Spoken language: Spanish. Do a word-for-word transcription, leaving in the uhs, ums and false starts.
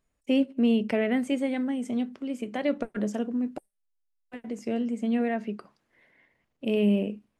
Sí, mi carrera en sí se llama diseño publicitario, pero es algo muy pa- parecido al diseño gráfico. Eh,